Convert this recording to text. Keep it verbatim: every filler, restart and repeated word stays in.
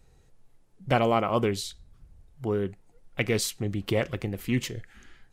that a lot of others would, I guess, maybe get like in the future.